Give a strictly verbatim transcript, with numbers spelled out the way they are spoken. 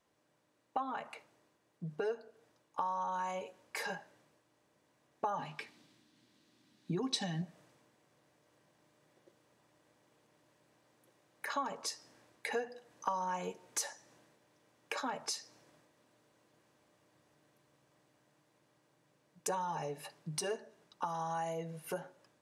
bike, B-I-K, bike. Your turn. Kite, K-I-T, kite. Dive, D-I-V,